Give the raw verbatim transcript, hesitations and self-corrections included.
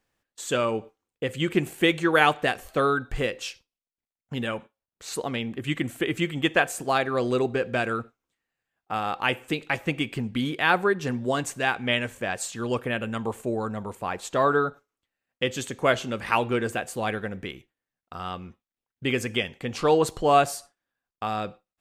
So if you can figure out that third pitch, you know, I mean, if you can if you can get that slider a little bit better, uh, I think I think it can be average. And once that manifests, you're looking at a number four, number five starter. It's just a question of how good is that slider going to be. Um, because again, control is plus. Uh,